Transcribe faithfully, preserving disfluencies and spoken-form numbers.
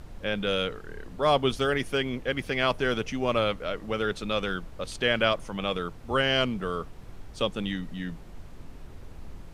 And uh, Rob, was there anything anything out there that you want to, uh, whether it's another a standout from another brand or something you you